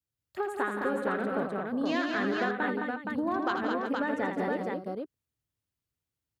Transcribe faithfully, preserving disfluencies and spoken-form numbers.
ସାଙ୍ଗ ଜଣକ ନିଆଁ ଆଣିବା ପାଇଁ ଧୂଆଁ ବାହାରୁଥିବା ଜାଗାରେ